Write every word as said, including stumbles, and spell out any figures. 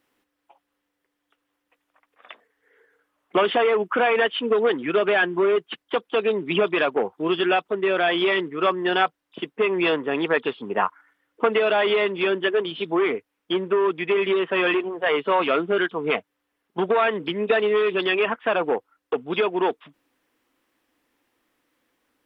러시아의 우크라이나 침공은 유럽의 안보에 직접적인 위협이라고 우르줄라 폰데어 라이엔 유럽연합 집행위원장이 밝혔습니다. 폰데어 라이엔 위원장은 이십오일 인도 뉴델리에서 열린 행사에서 연설을 통해 무고한 민간인을 겨냥해 학살하고 또 무력으로